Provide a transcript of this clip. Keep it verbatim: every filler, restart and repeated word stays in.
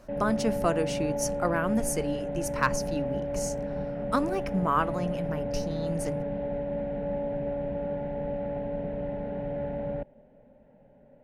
bunch of photo shoots around the city these past few weeks. Unlike modeling in my teens and